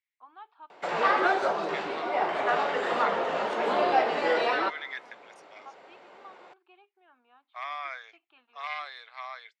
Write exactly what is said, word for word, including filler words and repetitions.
Böyle getirmesi lazım. Hayır, hayır, hayır.